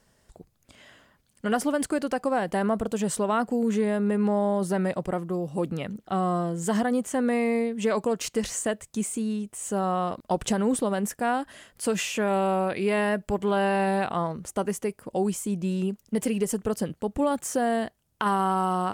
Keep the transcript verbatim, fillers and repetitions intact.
No na Slovensku je to takové téma, protože Slováků žije mimo zemi opravdu hodně. Za hranicemi žije okolo čtyři sta tisíc občanů Slovenska, což je podle statistik O E C D necelých deset procent populace a